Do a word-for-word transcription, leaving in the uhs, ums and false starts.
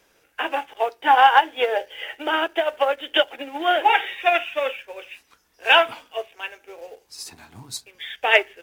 Aber Frau Thalie, Martha wollte doch nur... Husch, husch, husch, husch. Raus aus meinem Büro. Was ist denn da los? Im Speisebett.